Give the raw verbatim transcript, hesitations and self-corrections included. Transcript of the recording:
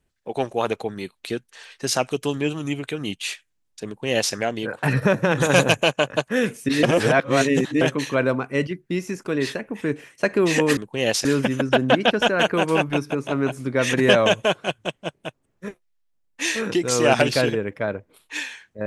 Ou concorda comigo? Porque você sabe que eu tô no mesmo nível que o Nietzsche. Você me conhece, é meu amigo. Sim, agora ele concorda, mas é difícil escolher. Será que eu, pre- será que eu vou Você me conhece. ler os livros do Nietzsche ou será que eu vou ouvir os pensamentos do Gabriel? O que que Não, você é acha? brincadeira, cara.